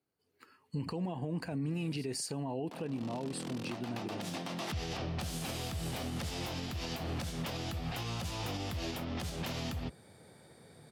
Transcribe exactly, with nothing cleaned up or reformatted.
Um cão marrom caminha em direção a outro animal escondido na grama.